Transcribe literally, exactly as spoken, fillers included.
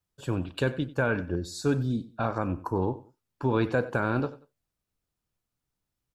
du capital de Saudi Aramco pourrait atteindre